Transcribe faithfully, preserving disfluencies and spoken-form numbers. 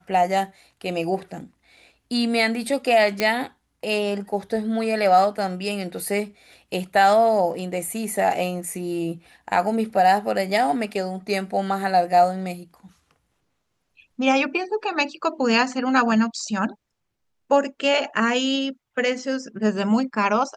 playas que me gustan. Y me han dicho que allá eh, el costo es muy elevado también, entonces he estado indecisa en si hago mis paradas por allá o me quedo un tiempo más alargado en México. Mira, yo pienso que México pudiera ser una buena opción porque hay precios desde muy caros